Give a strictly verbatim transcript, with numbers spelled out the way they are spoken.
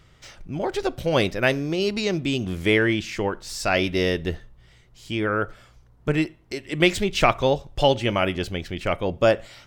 More to the point, and I maybe am being very short-sighted here, but it, it, it makes me chuckle. Paul Giamatti just makes me chuckle. But